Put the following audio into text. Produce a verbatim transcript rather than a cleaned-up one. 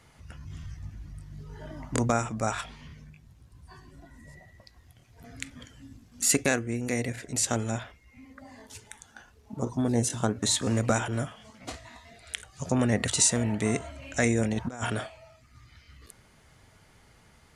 bu baax baax sikar bi ngay def inshallah bako mëne saxal bis bu ne baax na bako mëne def ci semaine bi ay yoon it baax na